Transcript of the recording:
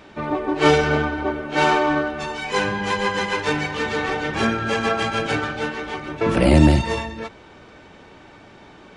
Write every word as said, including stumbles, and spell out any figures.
Vreme